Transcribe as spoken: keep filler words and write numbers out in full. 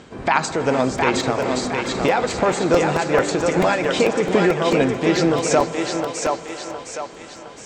Faster than on-stage comedy. The average person doesn't have the artistic mind and can't go through your home and envision themselves